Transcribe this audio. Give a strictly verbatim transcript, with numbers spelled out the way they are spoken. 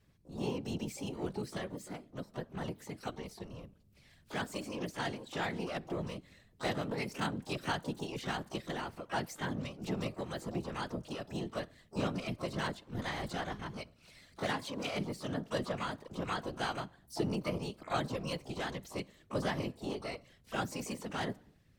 ये BBC Urdu service है। नुखबत मलिक से खबरें सुनिए। फ्रांसीसी रसाले चार्ली एब्डो में पैगंबर इस्लाम के खाकी की इशाअत के खिलाफ पाकिस्तान में जुमे को मजहबी जमातों की अपील पर यौम एहतजाज मनाया जा रहा है। कराची में अहले सुन्नत वल जमात, जमात उद दावा, सुन्नी तहरीक और जमीयत की जानिब से मुजाहिरे किए गए। फ्रांसीसी सफारत